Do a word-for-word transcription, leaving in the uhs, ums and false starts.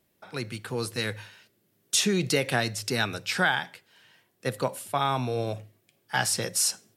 Because they're two decades down the track, they've got far more assets